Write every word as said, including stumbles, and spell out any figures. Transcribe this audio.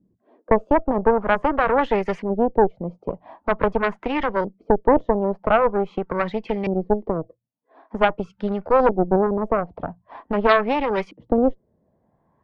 Кассетный был в разы дороже из-за своей точности, но продемонстрировал все тот же неустраивающий положительный результат. Запись к гинекологу была на завтра, но я уверилась, что не